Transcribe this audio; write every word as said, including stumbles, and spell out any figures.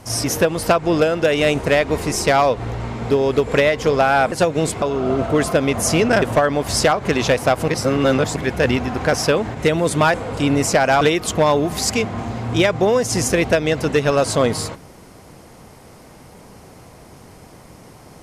Estamos tabulando aí a entrega oficial do, do prédio lá, alguns o curso da medicina de forma oficial, que ele já está funcionando na Secretaria de Educação. Temos mais que iniciará leitos com a U F S C e é bom esse estreitamento de relações.